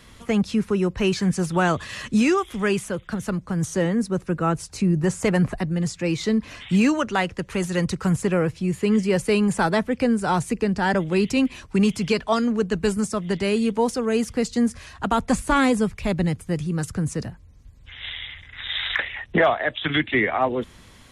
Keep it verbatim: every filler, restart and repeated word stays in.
Thank you for your patience as well. You have raised some concerns with regards to the seventh administration. You would like the president to consider a few things. You're saying South Africans are sick and tired of waiting. We need to get on with the business of the day. You've also raised questions about the size of cabinet that he must consider. Yeah, absolutely. I was